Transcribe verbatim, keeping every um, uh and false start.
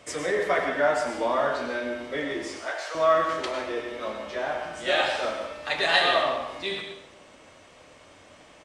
So maybe if I could grab some large and then maybe some extra large if you want to get, you know, jacked and stuff. Yeah. So, I got it. Oh, dude.